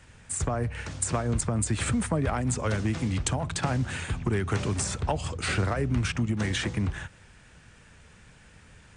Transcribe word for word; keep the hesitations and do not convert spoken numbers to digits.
zwei zweiundzwanzig, fünf mal die eins, euer Weg in die Talktime. Oder ihr könnt uns auch schreiben, Studiomail schicken.